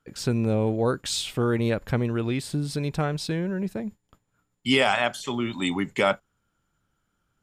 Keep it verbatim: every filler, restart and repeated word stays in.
in the works for any upcoming releases anytime soon or anything? Yeah, absolutely. We've got